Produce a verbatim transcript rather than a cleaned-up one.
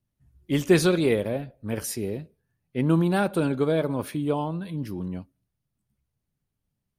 Il tesoriere, Mercier, è nominato nel governo Fillon in giugno.